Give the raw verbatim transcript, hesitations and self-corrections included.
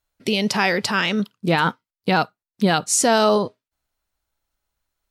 the entire time. Yeah. Yep. Yep. So